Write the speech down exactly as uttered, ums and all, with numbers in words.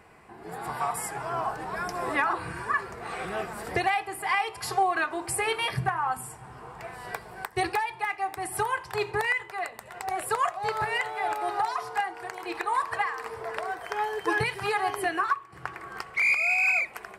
Ja. Der hat ein Eid geschworen. Wo sehe ich das? Der geht gegen besorgte Bürger. Besorgte Bürger, die da stehen für ihre Grundrechte. Und ihr führt sie ab.